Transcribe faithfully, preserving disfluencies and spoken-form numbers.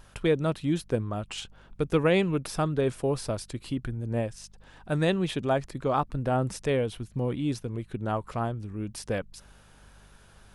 We had not used them much, but the rain would someday force us to keep in the nest, and then we should like to go up and down stairs with more ease than we could now climb the rude steps.